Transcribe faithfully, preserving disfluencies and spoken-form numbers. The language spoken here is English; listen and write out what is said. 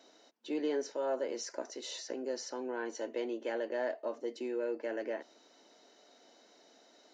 Julian's father is Scottish singer-songwriter Benny Gallagher of the duo Gallagher.